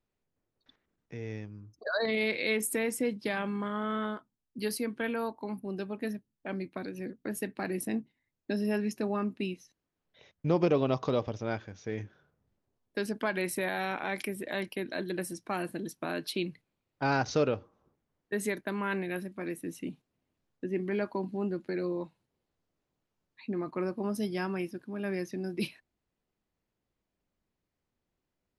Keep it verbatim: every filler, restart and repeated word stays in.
Em, Eh, este se llama, yo siempre lo confundo porque se- a mi parecer pues se parecen. No sé si has visto One Piece. no, pero conozco los personajes, sí. Entonces se parece a- al que, al que, al de las espadas, al espadachín. Ah, Zoro. De cierta manera se parece, sí. Yo siempre lo confundo, pero ay, no me acuerdo cómo se llama y eso que me lo vi hace unos días.